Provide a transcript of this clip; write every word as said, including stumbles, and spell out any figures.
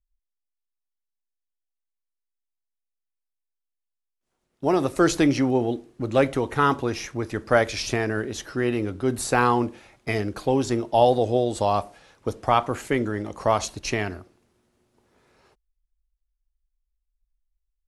One of the first things you will, would like to accomplish with your practice chanter is creating a good sound and closing all the holes off with proper fingering across the chanter.